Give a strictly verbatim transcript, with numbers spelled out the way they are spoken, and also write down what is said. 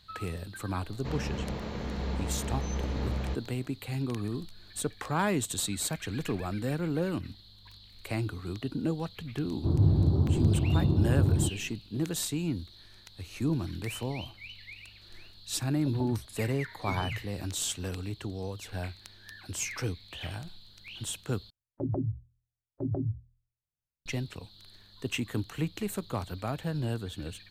appeared from out of the bushes. He stopped and looked at the baby kangaroo, surprised to see such a little one there alone. Kangaroo didn't know what to do. She was quite nervous, as she'd never seen a human before. Sunny moved very quietly and slowly towards her and stroked her and spoke gentle, that she completely forgot about her nervousness